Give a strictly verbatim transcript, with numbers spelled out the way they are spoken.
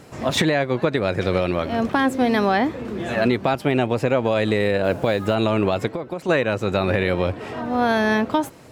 अस्ट्रेलियाको कति भएको थियो तपाईँ आउनुभएको? पाँच महिना भयो। अनि पाँच महिना बसेर अब अहिले जान लाउनु भएको छ, कसलाई हेरेर छ जाँदाखेरि? अब कस